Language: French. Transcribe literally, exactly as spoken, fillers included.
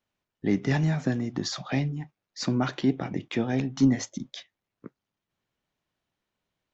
Les dernières années de son règne sont marquées par des querelles dynastiques.